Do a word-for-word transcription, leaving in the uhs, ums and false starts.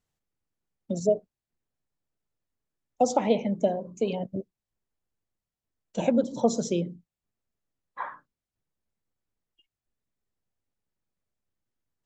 بالظبط. اه صحيح، انت ت- يعني تحب تتخصص ايه؟